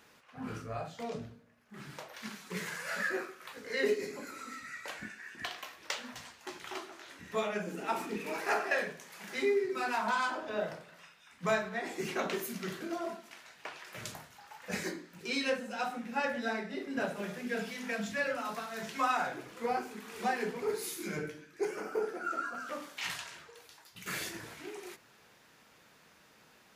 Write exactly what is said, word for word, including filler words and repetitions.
Das war's schon. Boah, das ist abgefallen. Meine Haare. Mein Make-up ist bekloppt. Ih, das ist affenkalt. Wie lange geht denn das noch? Ich denke, das geht ganz schnell und auf einmal. Du hast meine Brüste.